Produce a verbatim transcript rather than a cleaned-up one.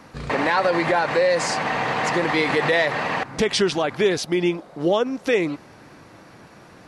And now that we got this, it's going to be a good day. Pictures like this meaning one thing.